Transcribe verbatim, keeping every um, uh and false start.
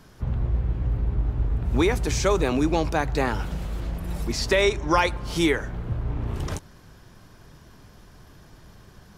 We have to show them we won't back down. We stay right here.